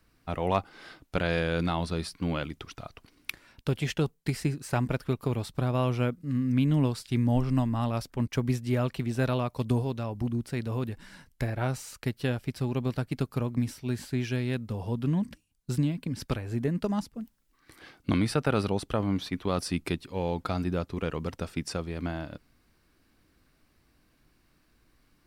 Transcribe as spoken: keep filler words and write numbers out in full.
rola pre naozajstnú elitu štátu. Totižto ty si sám pred chvíľkou rozprával, že v minulosti možno mal aspoň čo by z diaľky vyzeralo ako dohoda o budúcej dohode. Teraz, keď Fico urobil takýto krok, myslíš si, že je dohodnutý s niekým, s prezidentom aspoň? No my sa teraz rozprávame v situácii, keď o kandidatúre Roberta Fica vieme